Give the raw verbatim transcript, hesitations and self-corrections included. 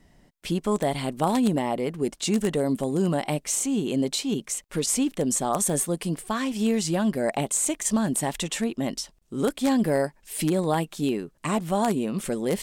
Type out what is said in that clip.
People that had volume added with Juvederm Voluma X C in the cheeks perceived themselves as looking five years younger at six months after treatment. Look younger, feel like you. Add volume for Lift